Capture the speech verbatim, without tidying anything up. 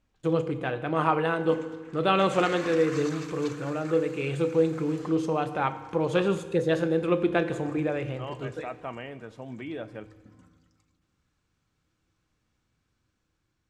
Es un hospital. Estamos hablando, no estamos hablando solamente de, de un producto, estamos hablando de que eso puede incluir incluso hasta procesos que se hacen dentro del hospital que son vida de gente. No, entonces, exactamente, son vidas.